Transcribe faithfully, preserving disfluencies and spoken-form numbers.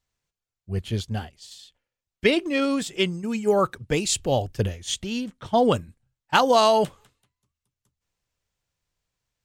which is nice. Big news in New York baseball today. Steve Cohen. Hello.